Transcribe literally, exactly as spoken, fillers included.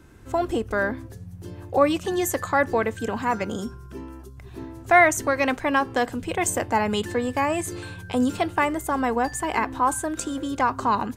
foam paper, or you can use a cardboard if you don't have any. First, we're going to print out the computer set that I made for you guys, and you can find this on my website at possum t v dot com.